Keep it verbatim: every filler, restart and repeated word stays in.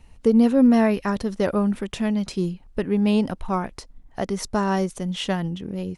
They never marry out of their own fraternity, but remain apart, a despised and shunned race.